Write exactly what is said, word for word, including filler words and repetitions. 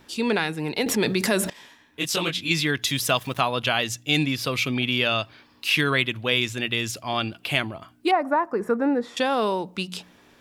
humanizing and intimate because it's so much easier to self-mythologize in these social media curated ways than it is on camera. Yeah, exactly. So then the show became